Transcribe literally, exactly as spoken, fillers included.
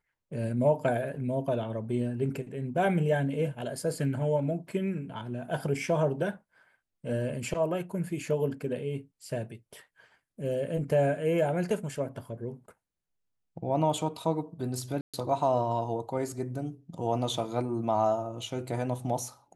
آه، مواقع المواقع العربية، لينكد ان، بعمل يعني ايه على اساس ان هو ممكن على اخر الشهر ده آه، ان شاء الله يكون في شغل كده ايه ثابت. آه، انت ايه عملت في مشروع التخرج؟ وانا مشروع التخرج بالنسبه لي بصراحه هو كويس جدا. وانا شغال مع شركه هنا في مصر،